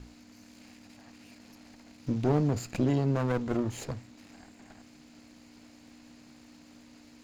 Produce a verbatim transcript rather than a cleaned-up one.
дом из клееного бруса.